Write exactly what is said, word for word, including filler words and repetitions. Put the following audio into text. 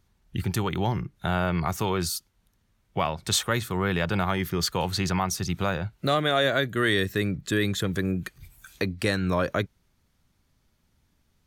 you can do what you want. Um, I thought it was, well, disgraceful, really. I don't know how you feel, Scott. Obviously, he's a Man City player. No, I mean, I, I agree. I think doing something again, like, I